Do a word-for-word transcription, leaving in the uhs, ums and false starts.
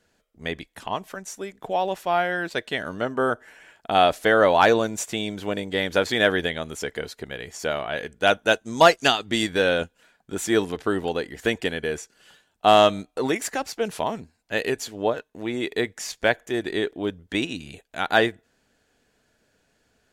maybe Conference League qualifiers. I can't remember. Uh, Faroe Islands teams winning games. I've seen everything on the Sickos committee. So I, that that might not be the the seal of approval that you're thinking it is. Um, Leagues Cup's been fun. It's what we expected it would be. I